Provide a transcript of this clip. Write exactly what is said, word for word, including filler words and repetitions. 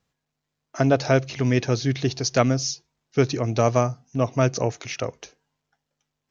Anderthalb Kilometer südlich des Dammes wird die Ondava nochmals aufgestaut.